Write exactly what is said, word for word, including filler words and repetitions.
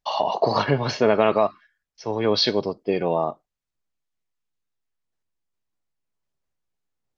はあ、憧れますね。なかなか、そういうお仕事っていうのは。